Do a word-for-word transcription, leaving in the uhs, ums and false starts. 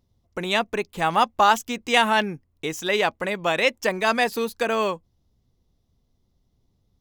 ਆਪਣੀਆਂ ਪ੍ਰੀਖਿਆਵਾਂ ਪਾਸ ਕੀਤੀਆਂ ਹਨ ਇਸ ਲਈ ਆਪਣੇ ਬਾਰੇ ਚੰਗਾ ਮਹਿਸੂਸ ਕਰੋ।